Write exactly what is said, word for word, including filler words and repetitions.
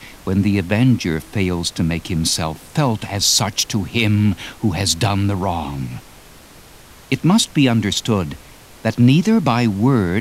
when the avenger fails to make himself felt as such to him who has done the wrong. It must be understood that neither by word